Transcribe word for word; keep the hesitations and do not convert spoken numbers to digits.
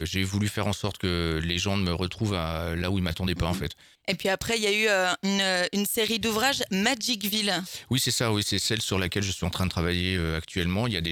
j'ai voulu faire en sorte que les gens me retrouvent à, là où ils m'attendaient pas, en fait. Et puis après, il y a eu euh, une, une série d'ouvrages, Magicville. Oui, c'est ça, oui, c'est celle sur laquelle je suis en train de travailler euh, actuellement. Il y a des